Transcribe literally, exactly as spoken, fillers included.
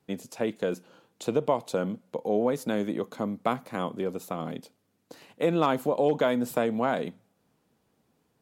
need to take us to the bottom, but always know that you'll come back out the other side. In life, we're all going the same way.